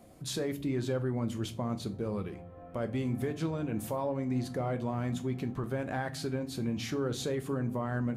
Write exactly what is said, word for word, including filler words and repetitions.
Safety is everyone's responsibility. By being vigilant and following these guidelines, we can prevent accidents and ensure a safer environment